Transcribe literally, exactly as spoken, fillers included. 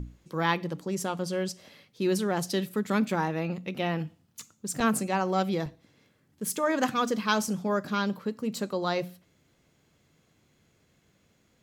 bragged to the police officers he was arrested for drunk driving. Again, Wisconsin, gotta love you. The story of the haunted house in Horicon quickly took a life